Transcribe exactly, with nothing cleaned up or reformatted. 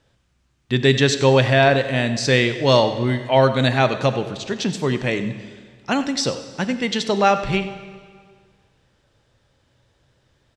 Did they just go ahead and say, well, we are going to have a couple of restrictions for you, Peyton? I don't think so. I think they just allowed Peyton